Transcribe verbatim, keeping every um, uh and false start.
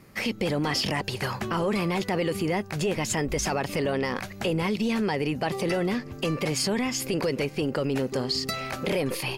G pero más rápido. Ahora en alta velocidad llegas antes a Barcelona. En Alvia, Madrid-Barcelona, en tres horas cincuenta y cinco minutos. Renfe.